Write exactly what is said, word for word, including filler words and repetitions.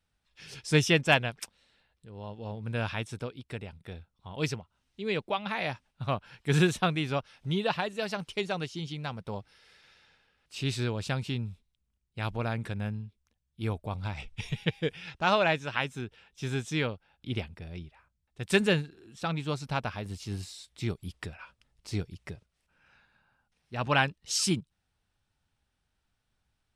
所以现在呢，我我我们的孩子都一个两个啊，为什么？因为有光害啊。可是上帝说，你的孩子要像天上的星星那么多。其实我相信亚伯兰可能也有光害，他后来是孩子其实只有一两个而已啦。真正上帝说是他的孩子，其实只有一个啦，只有一个。亚伯兰信，